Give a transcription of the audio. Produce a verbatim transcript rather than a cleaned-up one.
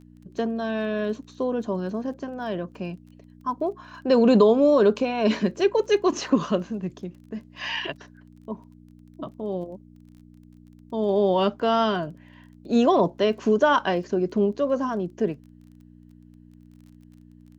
둘째 날 숙소를 정해서 셋째 날 이렇게 하고 근데 우리 너무 이렇게 찔꼬찔꼬 치고 가는 느낌인데. 어. 어. 어어 약간 이건 어때? 구자 아니 저기 동쪽에서 한 이틀 있